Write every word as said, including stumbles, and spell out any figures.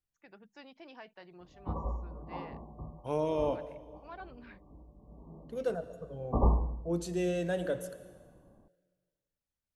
けど、普通に手に入ったりもしますので、あなんかね、あ。困らない。ってことは、なんかその、お家で何か作